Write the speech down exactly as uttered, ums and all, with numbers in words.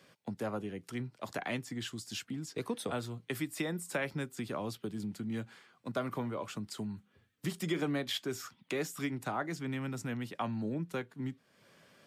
Und der war direkt drin. Auch der einzige Schuss des Spiels. Ja, gut so. Also Effizienz zeichnet sich aus bei diesem Turnier. Und damit kommen wir auch schon zum wichtigeren Match des gestrigen Tages. Wir nehmen das nämlich am Montag mit